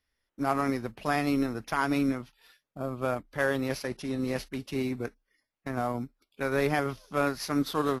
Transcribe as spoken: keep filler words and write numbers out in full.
not only the planning and the timing of, of uh, pairing the S A T and the S B T, but, you know, do they have uh, some sort of